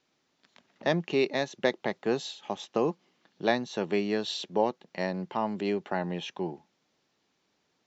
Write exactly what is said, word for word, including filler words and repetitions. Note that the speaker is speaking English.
M K S Backpackers Hostel Land Surveyors Board and Palm View Primary School